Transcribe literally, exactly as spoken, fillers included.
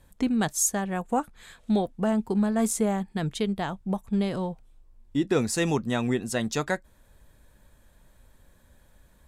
tim mạch Sarawak, một bang của Malaysia nằm trên đảo Borneo. Ý tưởng xây một nhà nguyện dành cho các